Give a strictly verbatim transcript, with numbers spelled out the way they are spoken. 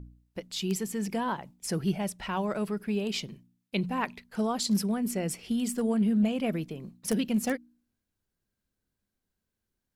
But Jesus is God, so he has power over creation. In fact, Colossians one says he's the one who made everything, so he can certainly